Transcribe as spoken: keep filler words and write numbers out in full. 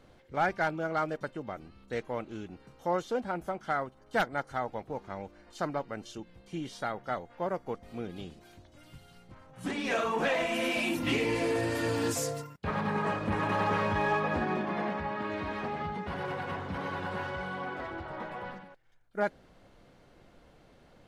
รายการเมืองลาวในปัจจุบันแต่ก่อนอื่นขอเชิญท่านฟังข่าวจากนักข่าวของพวกเขาสำหรับวันศุกร์ที่ยี่สิบเก้ากรกฎาคมมื้อนี้ วี โอ เอ Newsรัฐ